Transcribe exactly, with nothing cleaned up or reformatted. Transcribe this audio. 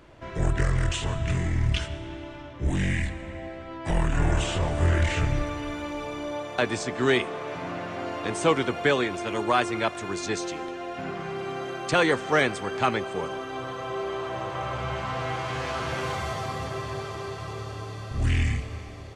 Organics are doomed. We are your salvation. I disagree. And so do the billions that are rising up to resist you. Tell your friends we're coming for them.